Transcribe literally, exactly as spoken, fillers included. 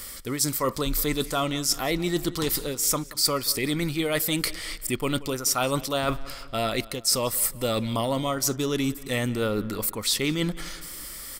The reason for playing Faded Town is I needed to play uh, some sort of stadium in here, I think. If the opponent plays a Silent Lab, uh, it cuts off the Malamar's ability and, uh, the, of course, Shaymin.